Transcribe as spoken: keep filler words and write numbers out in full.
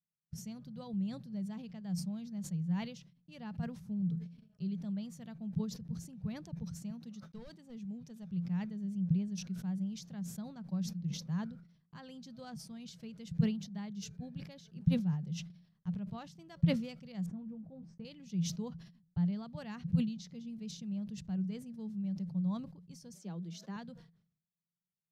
por cento do aumento das arrecadações nessas áreas irá para o fundo. Ele também será composto por cinquenta por cento de todas as multas aplicadas às empresas que fazem extração na costa do Estado, além de doações feitas por entidades públicas e privadas. A proposta ainda prevê a criação de um conselho gestor para elaborar políticas de investimentos para o desenvolvimento econômico e social do Estado,